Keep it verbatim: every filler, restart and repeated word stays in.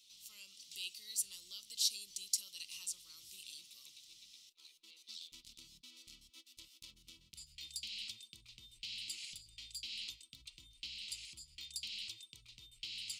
from Baker's, and I love the chain detail that it has around the ankle.